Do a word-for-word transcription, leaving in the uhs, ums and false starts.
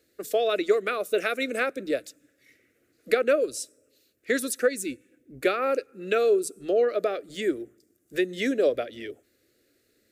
to fall out of your mouth that haven't even happened yet. God knows. Here's what's crazy. God knows more about you than you know about you.